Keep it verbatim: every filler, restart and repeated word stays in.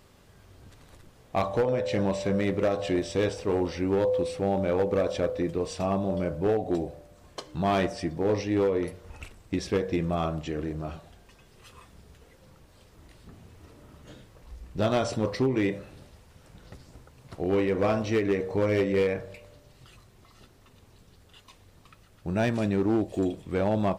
A kome ćemo se mi, braćo i sestro, u životu svome obraćati do samome Bogu, Majci Božjoj i svetim anđelima? Danas smo čuli ovo evanđelje koje je u najmanju ruku veoma